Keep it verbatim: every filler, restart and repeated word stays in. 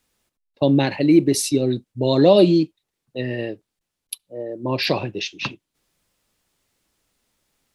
تا مرحله بسیار بالایی ما شاهدش میشیم.